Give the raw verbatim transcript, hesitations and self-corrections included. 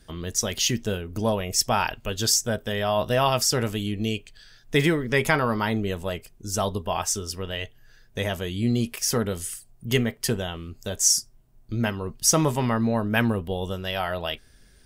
Um, it's like shoot the glowing spot, but just that they all they all have sort of a unique. They do. They kind of remind me of like Zelda bosses, where they they have a unique sort of gimmick to them that's memorable. Some of them are more memorable than they are like